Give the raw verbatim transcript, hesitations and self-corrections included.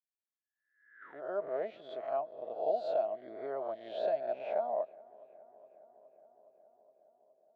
Reverberations account for the full sound you hear when you sing in the shower.